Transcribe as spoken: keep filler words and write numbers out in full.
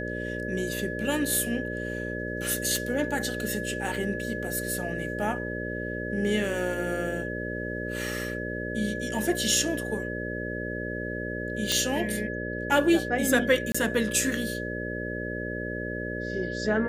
mais il fait plein de sons. Je peux même pas dire que c'est du R and B parce que ça en est pas, mais euh, il, il, en fait il chante quoi. Il chante. Tu... Ah oui, il s'appelle, il s'appelle Turi. J'ai jamais